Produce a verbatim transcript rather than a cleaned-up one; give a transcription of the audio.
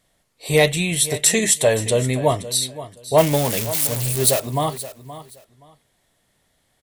He had used the two stones only once, one morning when he was at the market.